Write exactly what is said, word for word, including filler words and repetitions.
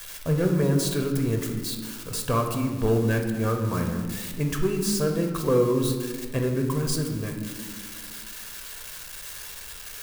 A young man stood at the entrance, a stocky, bull-necked young miner, in tweed Sunday clothes and an aggressive neck.